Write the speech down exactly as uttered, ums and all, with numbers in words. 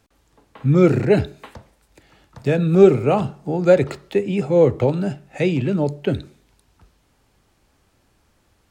Murre. Det murra og verkte i hørtonne hele nåtten.